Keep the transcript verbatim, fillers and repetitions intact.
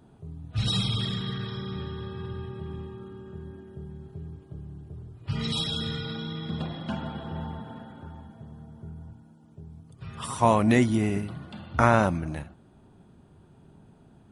خانه امن.